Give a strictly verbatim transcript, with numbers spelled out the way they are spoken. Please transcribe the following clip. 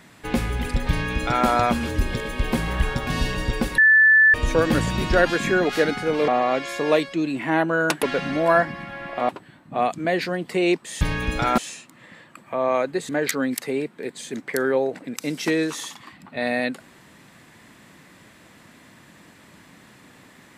Um, assortment of screwdrivers here. We'll get into the little, uh, just a light duty hammer, a little bit more. Uh, uh, measuring tapes. Uh, uh, this measuring tape, it's Imperial in inches, and